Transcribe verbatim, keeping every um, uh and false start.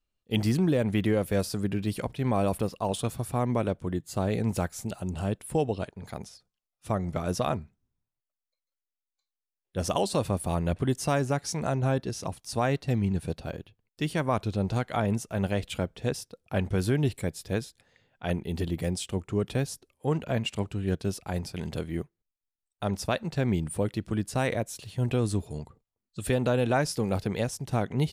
In diesem Lernvideo erfährst du, wie du dich optimal auf das Auswahlverfahren bei der Polizei in Sachsen-Anhalt vorbereiten kannst. Fangen wir also an. Das Auswahlverfahren der Polizei Sachsen-Anhalt ist auf zwei Termine verteilt. Dich erwartet an Tag eins ein Rechtschreibtest, ein Persönlichkeitstest, ein Intelligenzstrukturtest und ein strukturiertes Einzelinterview. Am zweiten Termin folgt die polizeiärztliche Untersuchung. Sofern deine Leistung nach dem ersten Tag nicht